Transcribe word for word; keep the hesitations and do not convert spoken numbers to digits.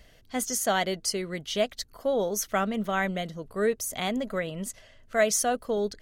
has decided to reject calls from environmental groups and the Greens for a so-called